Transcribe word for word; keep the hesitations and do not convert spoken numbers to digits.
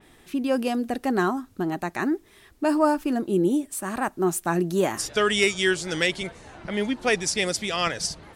Video game terkenal mengatakan bahwa film ini syarat nostalgia. thirty-eight years in the making. I mean, we played this game, let's be honest.